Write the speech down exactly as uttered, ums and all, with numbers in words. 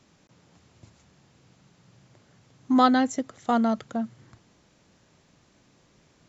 монатик фанатка